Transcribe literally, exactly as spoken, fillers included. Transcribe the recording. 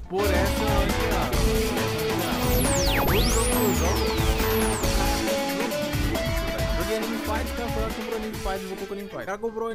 por essa aqui, ó. Todo jogo que eu jogo. Joguei Anime Fight, cara, foi lá que comprou Anime Fight, eu vou com o Anime Fight. O cara comprou